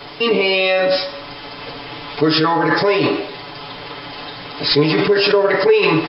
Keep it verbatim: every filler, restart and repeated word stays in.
Clean hands, push it over to clean. As soon as you push it over to clean,